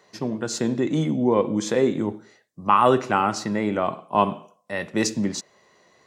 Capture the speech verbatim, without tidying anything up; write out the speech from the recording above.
der sendte E U og U S A jo meget klare signaler om, at Vesten ville